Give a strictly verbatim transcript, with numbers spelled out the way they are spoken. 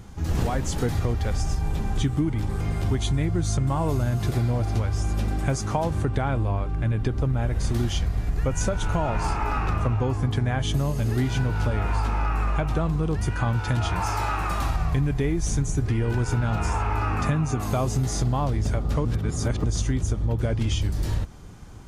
Widespread protests. Djibouti, which neighbors Somaliland to the northwest, has called for dialogue and a diplomatic solution. But such calls, from both international and regional players, have done little to calm tensions. In the days since the deal was announced, tens of thousands of Somalis have protested in the streets of Mogadishu.